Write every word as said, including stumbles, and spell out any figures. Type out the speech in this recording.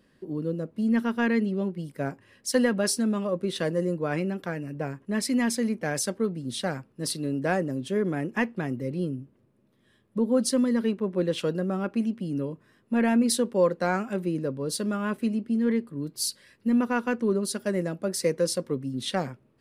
Uno na pinakakaraniwang wika sa labas ng mga opisyal na lengguwahe ng Canada na sinasalita sa probinsya na sinundan ng German at Mandarin. Bukod sa malaking populasyon ng mga Pilipino, maraming suporta ang available sa mga Filipino recruits na makakatulong sa kanilang pagsettle sa probinsya.